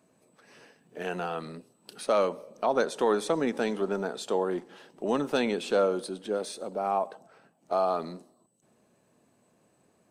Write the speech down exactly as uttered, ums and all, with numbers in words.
And um, so all that story, there's so many things within that story, but one of the things it shows is just about um,